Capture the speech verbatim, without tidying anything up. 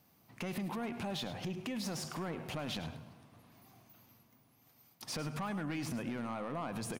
Gave him great pleasure. He gives us great pleasure. So the primary reason that you and I are alive is that